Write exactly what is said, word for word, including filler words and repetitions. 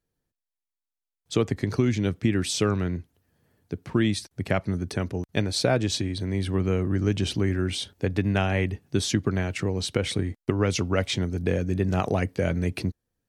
So at the conclusion of Peter's sermon, the priest, the captain of the temple, and the Sadducees, and these were the religious leaders that denied the supernatural, especially the resurrection of the dead. They did not like that, and they con-